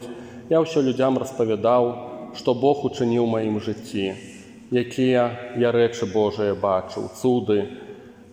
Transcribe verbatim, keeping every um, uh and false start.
Я ўсё людзям распавядаў, што Бог учыніў у маім жыцці, якія я рэчы Божыя бачыў, цуды,